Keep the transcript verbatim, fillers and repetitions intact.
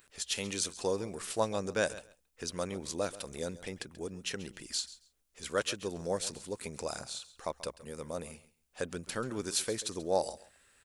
His changes of clothing were flung on the bed. His money was left on the unpainted wooden chimney-piece. His wretched little morsel of looking-glass, propped up near the money, had been turned with its face to the wall.